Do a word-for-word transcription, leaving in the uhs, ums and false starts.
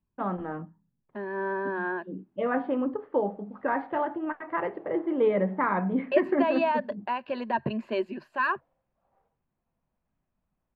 Ana. Ah, Eu achei muito fofo, porque eu acho que ela tem uma cara de brasileira, sabe? esse daí é, é aquele da Princesa e o Sapo?